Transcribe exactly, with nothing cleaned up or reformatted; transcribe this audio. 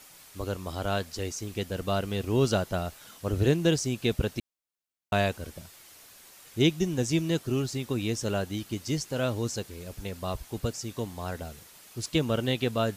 मगर महाराज जयसिंह के दरबार में रोज आता और वीरेंद्र सिंह के प्रति आया करता। एक दिन नजीम ने क्रूर सिंह को यह सलाह दी कि जिस तरह हो सके अपने बाप कुपत सिंह को मार डालो। उसके मरने के बाद